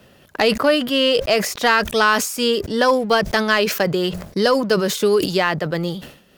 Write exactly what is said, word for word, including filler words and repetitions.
ꯑꯩꯈꯣꯏꯒꯤ ꯑꯦꯛꯁꯇ꯭ꯔꯥ ꯀ꯭ꯂꯥꯁꯁꯤ ꯂꯧꯕ ꯇꯉꯥꯏ ꯐꯗꯦ, ꯂꯧꯗꯕꯁꯨ ꯌꯥꯗꯕꯅꯤ꯫